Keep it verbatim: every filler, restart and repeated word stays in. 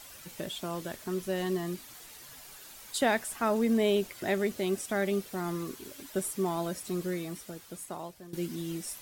official that comes in and checks how we make everything, starting from the smallest ingredients like the salt and the yeast